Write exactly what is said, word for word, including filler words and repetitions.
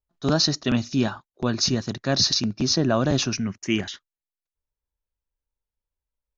toda se estremecía, cual si acercarse sintiese la hora de sus nupcias.